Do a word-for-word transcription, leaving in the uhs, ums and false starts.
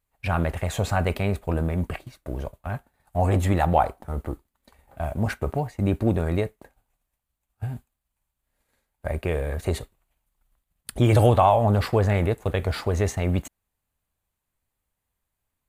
J'en mettrais soixante-quinze pour le même prix, supposons. Hein? On réduit la boîte un peu. Euh, moi, je ne peux pas, c'est des pots d'un litre. Hein? Fait que euh, c'est ça. Il est trop tard, on a choisi un litre, il faudrait que je choisisse un huit.